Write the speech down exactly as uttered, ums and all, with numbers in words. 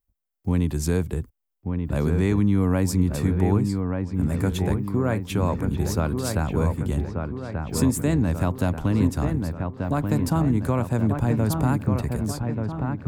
when he deserved it. When he they were there when you were raising your two boys, and they got you that great job when you decided to start work again. Since then, they've helped out plenty of times, like that time when you got off having to pay those parking tickets.